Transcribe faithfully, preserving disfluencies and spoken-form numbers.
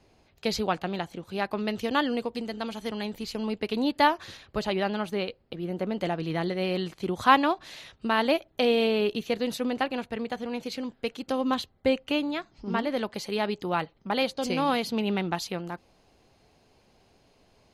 que es igual también la cirugía convencional. Lo único que intentamos hacer una incisión muy pequeñita, pues ayudándonos de, evidentemente, la habilidad del cirujano, ¿vale? Eh, y cierto instrumental que nos permite hacer una incisión un poquito más pequeña, ¿vale? Uh-huh. De lo que sería habitual, ¿vale? Esto sí. no es mínima invasión, ¿de acuerdo?